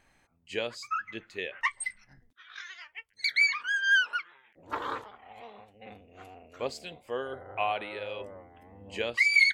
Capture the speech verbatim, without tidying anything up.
Just the tip. Bustin' Fur Audio. Just